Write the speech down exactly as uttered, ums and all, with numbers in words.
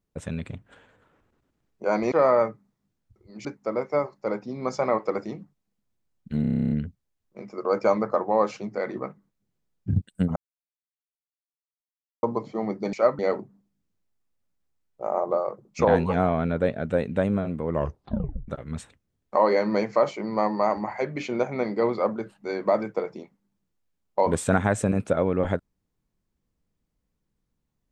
سن كام؟ يعني مش التلاتة وتلاتين مثلا أو تلاتين. مم. أنت دلوقتي عندك أربعة وعشرين تقريبا. مم. ظبط فيهم الدنيا شاب أوي على إن شاء يعني الله. اه انا داي... داي... دايما بقول عرض ده مثلا. أه يعني ما ينفعش، ما ما ما أحبش إن إحنا نتجوز قبل بعد التلاتين بس خالص. انا حاسس ان انت اول واحد